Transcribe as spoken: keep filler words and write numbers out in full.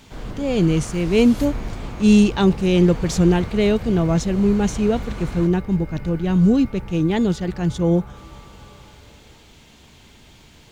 en ese evento, y aunque en lo personal creo que no va a ser muy masiva porque fue una convocatoria muy pequeña, no se alcanzó